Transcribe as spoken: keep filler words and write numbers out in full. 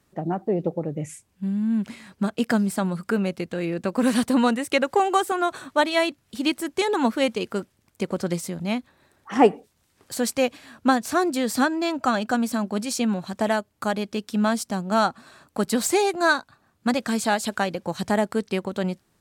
たなというところです。うん、まあ、伊上さんも含めてというところだと思うんですけど、今後その割合比率っていうのも増えていくってことですよね。はい。そして、まあ、さんじゅうさんねんかん伊上さんご自身も働かれてきましたが、こう女性がまで会社社会でこう働くっていうことに